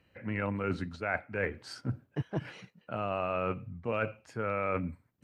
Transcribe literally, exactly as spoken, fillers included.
me on those exact dates. uh, but uh,